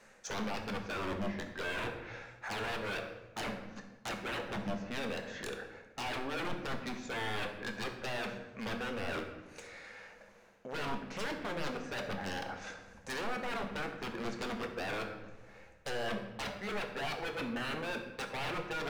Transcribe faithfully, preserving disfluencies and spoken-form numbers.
So I'm not going to say that he should go. However, I, I don't think he's here next year. I really think you saw this past Monday night, when Camp went on the second half, did anybody think that it was going to get better? And I feel like that was a moment, if I was there